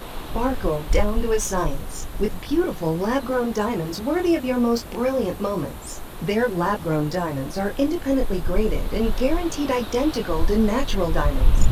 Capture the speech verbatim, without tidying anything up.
Sparkle down to a science, with beautiful lab-grown diamonds worthy of your most brilliant moments. Their lab-grown diamonds are independently graded and guaranteed identical to natural diamonds.